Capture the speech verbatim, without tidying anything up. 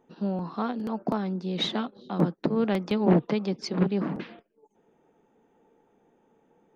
impuha no kwangisha abaturage ubutegetsi buriho